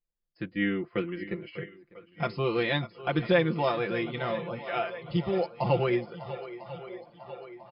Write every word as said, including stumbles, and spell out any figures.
to do for the music industry. Absolutely, and I've been saying this a lot lately. You know, like uh, people always